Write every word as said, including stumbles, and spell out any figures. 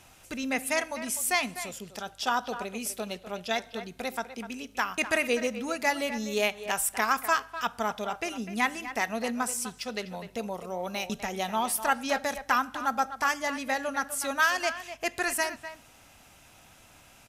Esprime fermo dissenso sul tracciato previsto nel progetto di prefattibilità che prevede due gallerie da Scafa a Prato La Peligna all'interno del massiccio del Monte Morrone. Italia Nostra avvia pertanto una battaglia a livello nazionale e presenta